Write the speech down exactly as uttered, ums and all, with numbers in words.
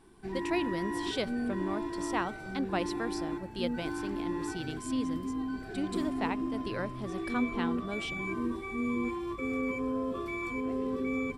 The trade winds shift from north to south and vice versa with the advancing and receding seasons due to the fact that the Earth has a compound motion.